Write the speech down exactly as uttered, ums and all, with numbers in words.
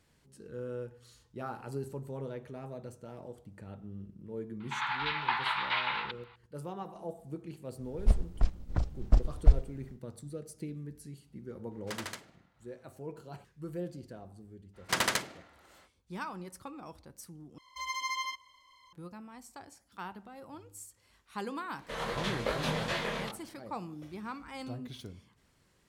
Und, äh, ja, also es von vornherein klar war, dass da auch die Karten neu gemischt wurden. Und das war, äh, das war mal auch wirklich was Neues und gut, brachte natürlich ein paar Zusatzthemen mit sich, die wir aber, glaube ich, sehr erfolgreich bewältigt haben, so würde ich das sagen. Ja, und jetzt kommen wir auch dazu. Bürgermeister ist gerade bei uns. Hallo Marc. Hallo. Herzlich willkommen. Wir haben ein,